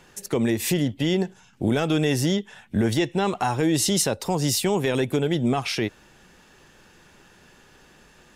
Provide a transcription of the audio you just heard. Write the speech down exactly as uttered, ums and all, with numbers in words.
comme les Philippines ou l'Indonésie, le Vietnam a réussi sa transition vers l'économie de marché.